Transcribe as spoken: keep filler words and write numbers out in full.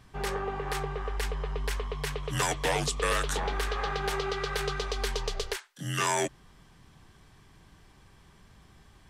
Now bounce back. No.